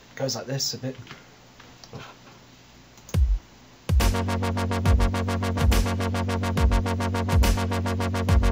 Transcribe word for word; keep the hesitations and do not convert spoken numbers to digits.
It goes like this a bit.